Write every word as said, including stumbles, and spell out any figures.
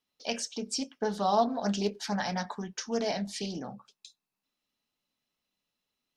explizit beworben und lebt von einer Kultur der Empfehlung.